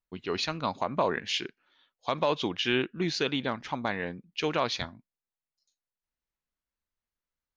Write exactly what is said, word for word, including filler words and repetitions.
有香港环保人士，环保组织绿色力量创办人周兆祥。